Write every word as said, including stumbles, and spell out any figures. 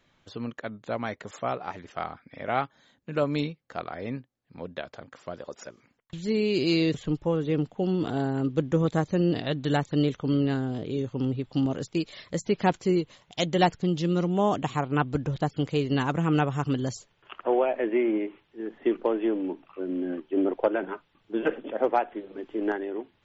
سمن قداماي كفال أحلفا نيرا نلومي كالاين موداتان كفال يغسل زي سيمبوزيومكم بدهوتاتن عدلاتن لكم يكم هيكم مرستي استي كابتي عدلات كنجمر مو دحرنا بدهوتاتن كيدنا ابراهام نباخ ملس هو زي سيمبوزيوم كنجمر كلنا بزاف صحفات متينا نيرو